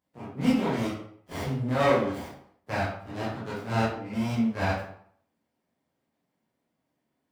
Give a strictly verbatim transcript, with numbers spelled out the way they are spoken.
legally he knows that the letter does not mean that